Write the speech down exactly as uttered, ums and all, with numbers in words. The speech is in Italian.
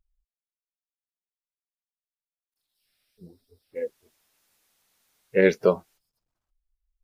Certo. Certo.